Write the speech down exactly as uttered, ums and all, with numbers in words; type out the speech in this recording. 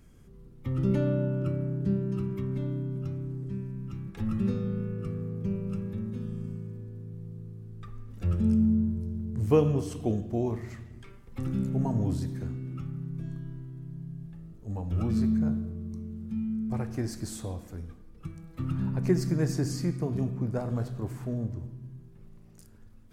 Vamos compor uma música, uma música para aqueles que sofrem, aqueles que necessitam de um cuidar mais profundo,